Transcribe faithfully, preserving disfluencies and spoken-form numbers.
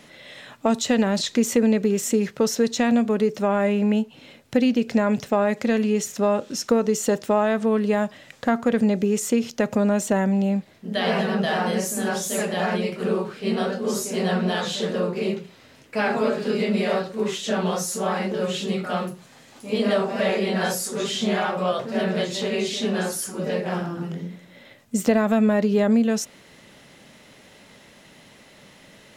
Oče naš, ki si v nebesih, posvečeno bodi tvoje ime, pridi k nam tvoje kraljestvo, zgodi se tvoja volja, kakor v nebesih, tako na zemlji. Daj nam danes naš vsakdanji kruh in odpusti nam naše dolgi, kakor tudi mi odpuščamo svojim dolžnikom. In ne vpelji nas v skušnjavo, temveč reši nas hudega. Amen. Zdrava Marija, milost.